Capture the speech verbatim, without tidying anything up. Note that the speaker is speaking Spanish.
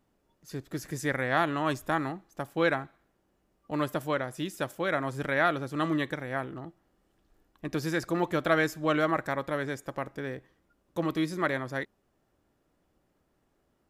Es que, es que si es real, ¿no? Ahí está, ¿no? Está fuera. O no está fuera. Sí, está fuera, no, es real. O sea, es una muñeca real, ¿no? Entonces es como que otra vez vuelve a marcar otra vez esta parte de... Como tú dices, Mariano, o sea...